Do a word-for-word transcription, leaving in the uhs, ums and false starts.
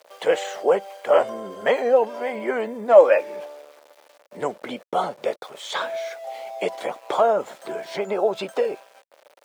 te souhaite un merveilleux Noël. N'oublie pas d'être sage et de faire preuve de générosité.